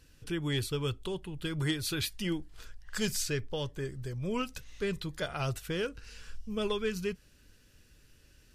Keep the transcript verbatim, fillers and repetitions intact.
Trebuie să văd totul, trebuie să știu cât se poate de mult, pentru că altfel mă lovesc de